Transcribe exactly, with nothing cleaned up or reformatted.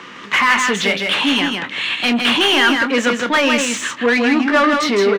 passage at camp. And camp is a place where you go to